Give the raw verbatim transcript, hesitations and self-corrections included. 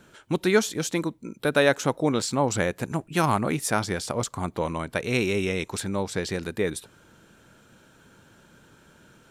Mutta jos, jos niin kuin tätä jaksoa kuunnellessa nousee, että no jaa, no itse asiassa, olisikohan tuo noin, tai ei, ei, ei, kun se nousee sieltä tietysti